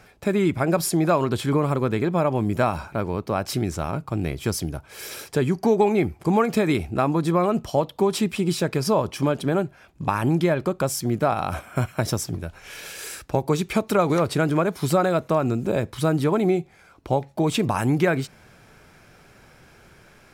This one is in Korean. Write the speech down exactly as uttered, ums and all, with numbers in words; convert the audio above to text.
테디 반갑습니다. 오늘도 즐거운 하루가 되길 바라봅니다. 라고 또 아침 인사 건네주셨습니다. 자, 육구오공님 굿모닝 테디. 남부지방은 벚꽃이 피기 시작해서 주말쯤에는 만개할 것 같습니다. 하셨습니다. 벚꽃이 폈더라고요. 지난 주말에 부산에 갔다 왔는데 부산 지역은 이미 벚꽃이 만개하기